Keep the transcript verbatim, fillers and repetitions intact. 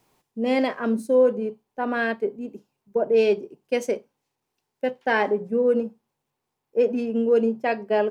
Nene am sodi tamate ɗiɗi boɗeje kese fettaɗe joni e ɗi goni caggal.